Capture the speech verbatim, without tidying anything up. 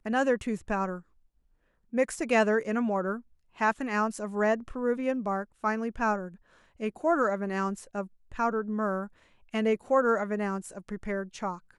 and other tooth powder. Mix together in a mortar half an ounce of red Peruvian bark finely powdered, a quarter of an ounce of powdered myrrh, and a quarter of an ounce of prepared chalk.